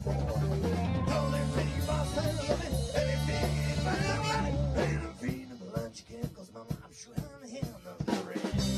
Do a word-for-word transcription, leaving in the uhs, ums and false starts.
Anything in my life, anything in my lunch can, 'cause my mom's trying to handle the